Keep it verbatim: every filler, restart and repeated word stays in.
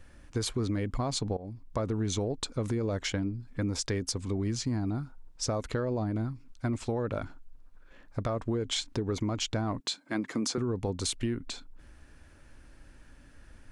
This was made possible by the result of the election in the states of Louisiana, South Carolina, and Florida, about which there was much doubt and considerable dispute.